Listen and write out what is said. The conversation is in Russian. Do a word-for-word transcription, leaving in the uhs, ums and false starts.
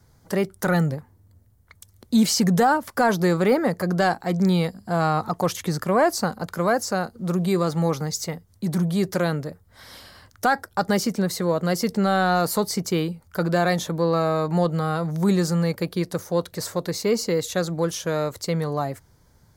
смотреть тренды. И всегда, в каждое время, когда одни э, окошечки закрываются, открываются другие возможности и другие тренды. Так относительно всего. Относительно соцсетей, когда раньше было модно вылизанные какие-то фотки с фотосессии, а сейчас больше в теме лайв.